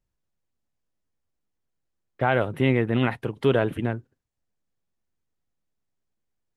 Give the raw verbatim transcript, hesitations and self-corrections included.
Claro, tiene que tener una estructura al final.